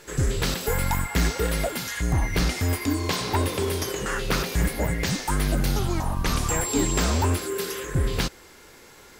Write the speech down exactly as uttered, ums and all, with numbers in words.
There is no